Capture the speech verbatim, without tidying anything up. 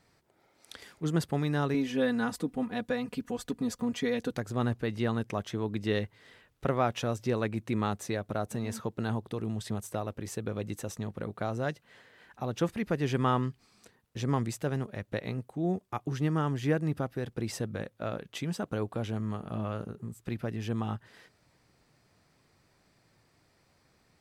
Už sme spomínali, že nástupom é pé enky postupne skončí aj to tzv. päťdielne tlačivo, kde prvá časť je legitimácia práce neschopného, ktorú musí mať stále pri sebe, vedieť sa s ňou preukázať. Ale čo v prípade, že mám, že mám vystavenú é pé enku a už nemám žiadny papier pri sebe? Čím sa preukážem v prípade, že ma